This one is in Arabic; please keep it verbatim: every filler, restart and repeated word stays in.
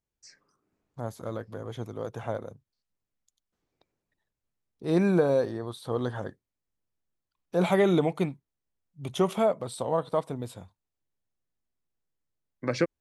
هسألك بقى يا باشا دلوقتي حالا. ايه ال إيه بص هقول لك حاجة. ايه الحاجة اللي ممكن بتشوفها بس عمرك ما تعرف تلمسها؟ بشوف